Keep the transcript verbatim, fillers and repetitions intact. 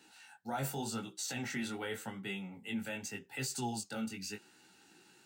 Rifles are centuries away from being invented. Pistols don't exist.